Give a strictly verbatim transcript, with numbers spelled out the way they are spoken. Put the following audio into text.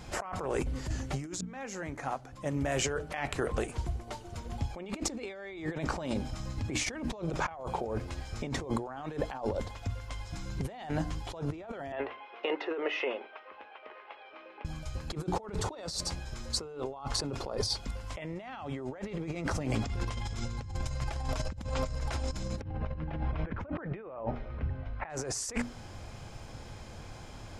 properly. Use a measuring cup and measure accurately. When you get to the area you're going to clean, be sure to plug the power cord into a grounded outlet. Then, plug the other end into the machine. Give the cord a twist so that it locks into place. And now you're ready to begin cleaning. The Clipper Duo has a six